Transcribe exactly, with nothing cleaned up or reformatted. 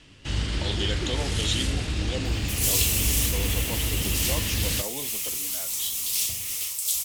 El director del casino podrà modificar els mínims de les apostes dels jocs o taules determinats.